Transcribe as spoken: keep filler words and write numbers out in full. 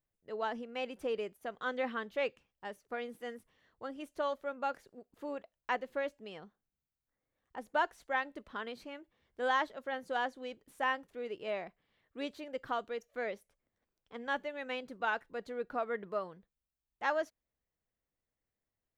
while he meditated some underhand trick, as for instance when he stole from Buck's food at the first meal. As Buck sprang to punish him, the lash of Francois's whip sang through the air, reaching the culprit first, and nothing remained to Buck but to recover the bone. That was